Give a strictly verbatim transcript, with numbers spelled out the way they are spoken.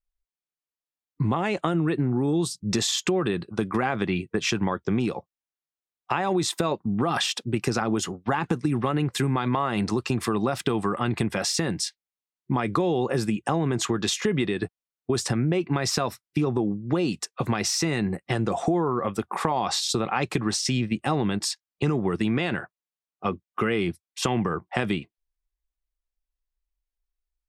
My unwritten rules distorted the gravity that should mark the meal. I always felt rushed because I was rapidly running through my mind looking for leftover unconfessed sins. My goal, as the elements were distributed, was to make myself feel the weight of my sin and the horror of the cross so that I could receive the elements in a worthy manner. A grave, somber, heavy.